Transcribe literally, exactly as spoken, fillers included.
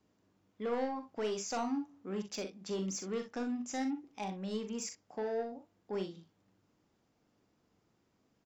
Low Kway Song Richard James Wilkinson and Mavis Khoo Oei